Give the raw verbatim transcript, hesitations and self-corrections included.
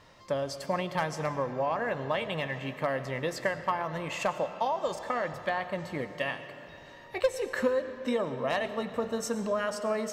Does twenty times the number of water and lightning energy cards in your discard pile, and then you shuffle all those cards back into your deck. I guess you could theoretically put this in Blastoise,